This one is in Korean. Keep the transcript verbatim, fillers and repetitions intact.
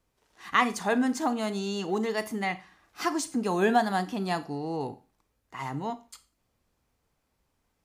아니 젊은 청년이 오늘 같은 날 하고 싶은 게 얼마나 많겠냐고. 나야 뭐